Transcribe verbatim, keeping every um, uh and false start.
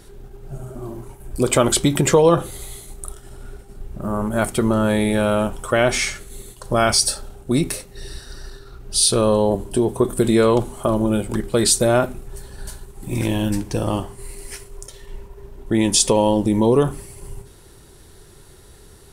um, electronic speed controller. Um, after my uh, crash last week, so do a quick video how I'm going to replace that and uh, reinstall the motor.